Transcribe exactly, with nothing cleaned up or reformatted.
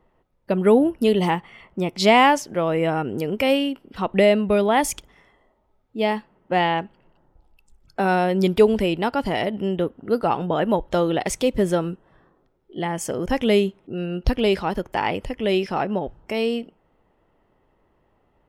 cầm rú như là nhạc jazz, rồi uh, những cái họp đêm burlesque. Yeah. Và uh, nhìn chung thì nó có thể được gói gọn bởi một từ là escapism, là sự thoát ly, um, thoát ly khỏi thực tại, thoát ly khỏi một cái